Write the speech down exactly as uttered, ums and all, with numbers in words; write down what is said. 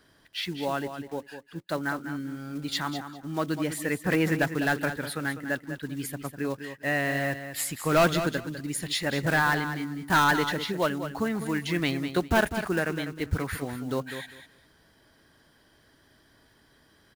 ci vuole tipo tutta una mh, diciamo un modo di essere prese da quell'altra persona anche dal punto di vista proprio eh, psicologico, dal punto di vista cerebrale, mentale, cioè ci vuole un coinvolgimento particolarmente profondo.